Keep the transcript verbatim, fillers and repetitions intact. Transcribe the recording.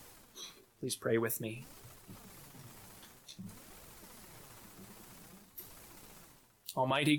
Please pray with me. Almighty